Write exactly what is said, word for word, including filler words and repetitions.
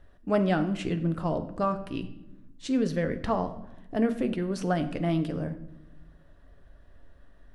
When young, she had been called gawky. She was very tall, and her figure was lank and angular.